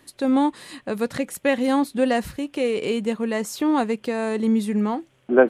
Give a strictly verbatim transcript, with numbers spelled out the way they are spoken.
Justement, euh, votre expérience de l'Afrique et, et des relations avec euh, les musulmans? La